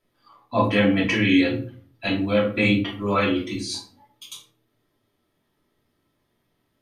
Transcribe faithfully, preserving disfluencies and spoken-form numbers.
of their material and were paid royalties.